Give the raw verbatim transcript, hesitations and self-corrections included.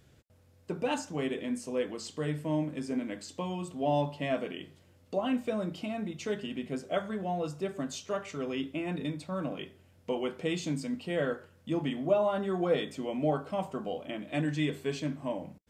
The best way to insulate with spray foam is in an exposed wall cavity. Blind filling can be tricky because every wall is different structurally and internally, but with patience and care, you'll be well on your way to a more comfortable and energy-efficient home.